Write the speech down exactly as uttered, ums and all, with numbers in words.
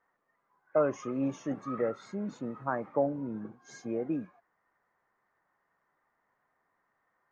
二十一世纪的新形态公民协力